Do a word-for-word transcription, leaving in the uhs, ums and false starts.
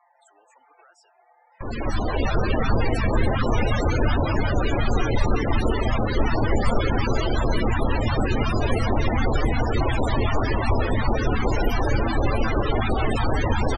Tool from Progressive.